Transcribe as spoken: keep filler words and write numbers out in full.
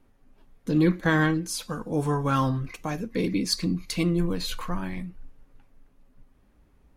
The new parents were overwhelmed by the baby's continuous crying.